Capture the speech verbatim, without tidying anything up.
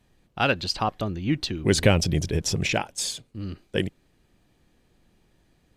I'd have just hopped on the YouTube. Wisconsin needs to hit some shots. Mm. They need